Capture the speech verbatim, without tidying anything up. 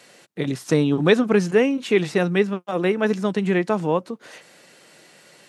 Eles têm o mesmo presidente, eles têm a mesma lei, mas eles não têm direito a voto.